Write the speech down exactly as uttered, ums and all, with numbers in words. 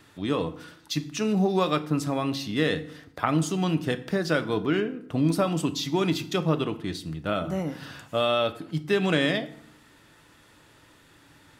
고요. 집중호우와 같은 상황 시에 방수문 개폐 작업을 동사무소 직원이 직접 하도록 되어 있습니다. 네. 어, 이 때문에